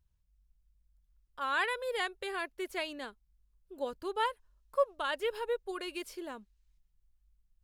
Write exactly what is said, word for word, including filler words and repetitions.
আর আমি র‍্যাম্পে হাঁটতে চাই না। গতবার খুব বাজেভাবে পড়ে গেছিলাম।